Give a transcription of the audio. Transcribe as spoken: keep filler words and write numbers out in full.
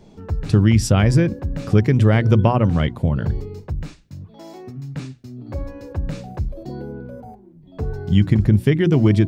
To resize it, click and drag the bottom right corner. You can configure the widget